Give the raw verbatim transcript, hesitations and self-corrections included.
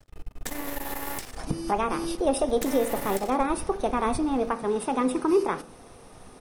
Pra garagem. E eu cheguei e pedi eles pra sair da garagem, porque a garagem, né, meu patrão ia chegar, não tinha como entrar.